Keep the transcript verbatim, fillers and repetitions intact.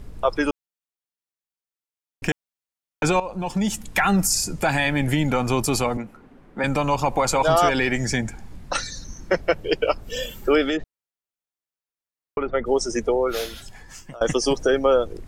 ein bisschen. Okay. Also noch nicht ganz daheim in Wien dann sozusagen, wenn da noch ein paar Sachen ja. zu erledigen sind. Ja, du, ich will, das ist mein großes Idol und ich versuche da immer